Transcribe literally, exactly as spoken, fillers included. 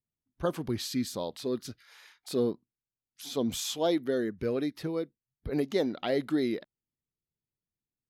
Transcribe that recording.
preferably sea salt. So it's so some slight variability to it. And again, I agree.